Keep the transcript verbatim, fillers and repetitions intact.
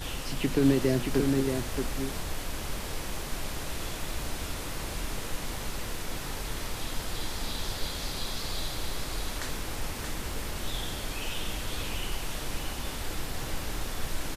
Si tu peux m'aider un petit peu, m'aider un peu plus.